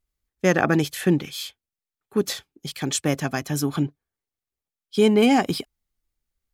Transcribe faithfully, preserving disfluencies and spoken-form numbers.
werde aber nicht fündig. Gut, ich kann später weitersuchen. Je näher ich